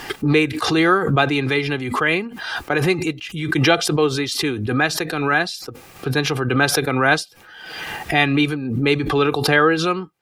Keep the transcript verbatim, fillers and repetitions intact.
made clear by the invasion of Ukraine. But I think it, you can juxtapose these two: domestic unrest, the potential for domestic unrest, and even maybe political terrorism